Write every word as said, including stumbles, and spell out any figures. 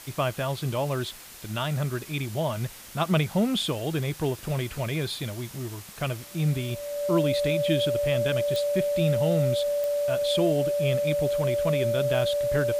fifty-five thousand dollars to nine hundred eighty-one thousand dollars. Not many homes sold in April of twenty twenty, as you know, we, we were kind of in the early stages of the pandemic. Just fifteen homes uh, sold in April twenty twenty in Dundas compared to